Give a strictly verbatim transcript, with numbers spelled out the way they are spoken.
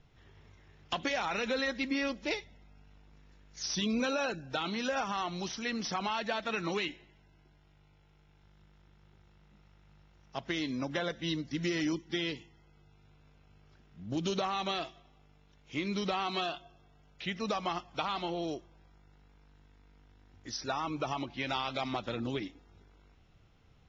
අපේ අරගලය තිබිය යුත්තේ සිංහල දමිළ හා මුස්ලිම් සමාජ අතර නොවේ. අපේ නොගැලපීම් තිබිය යුත්තේ බුදුදහම, හින්දු දහම, කිතු දහම හෝ ඉස්ලාම් දහම කියන ආගම් අතර නොවේ.